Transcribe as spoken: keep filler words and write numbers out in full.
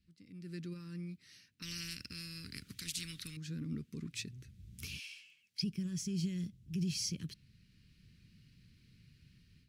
hodně individuální, ale uh, každému to můžu jenom doporučit. Říkala jsi, že když si